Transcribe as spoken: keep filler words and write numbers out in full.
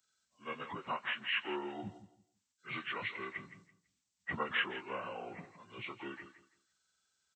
and then the quick action screw is adjusted to make sure they're held and there's a good